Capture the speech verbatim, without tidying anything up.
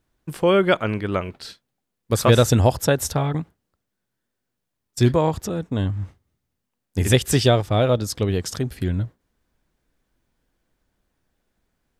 Folge angelangt. Was wäre das in Hochzeitstagen? Silberhochzeit? Nee. nee. sechzig Jahre verheiratet ist, glaube ich, extrem viel, ne?